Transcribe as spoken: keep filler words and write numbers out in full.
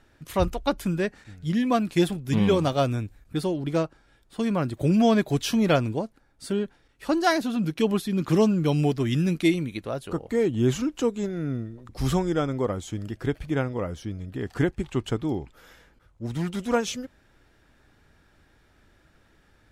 인프라는 똑같은데 음. 일만 계속 늘려나가는 음. 그래서 우리가 소위 말하는 이제 공무원의 고충이라는 것을 현장에서 좀 느껴볼 수 있는 그런 면모도 있는 게임이기도 하죠. 그러니까 꽤 예술적인 구성이라는 걸 알 수 있는 게 그래픽이라는 걸 알 수 있는 게 그래픽조차도 우둘두둘한 십육